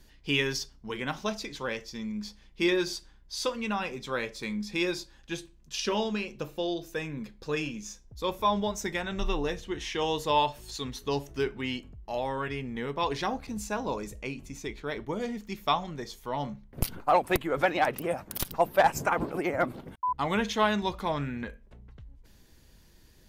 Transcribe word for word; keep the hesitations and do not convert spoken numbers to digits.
Here's Wigan Athletics ratings. Here's Sutton United's ratings. Here's just show me the full thing, please. So I found once again another list which shows off some stuff that we already knew about. João Cancelo is eighty-six rated. Where have they found this from? I don't think you have any idea how fast I really am. I'm going to try and look on